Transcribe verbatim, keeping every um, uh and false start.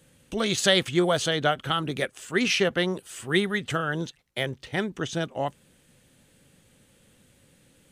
Flee Safe U S A dot com to get free shipping, free returns, and ten percent off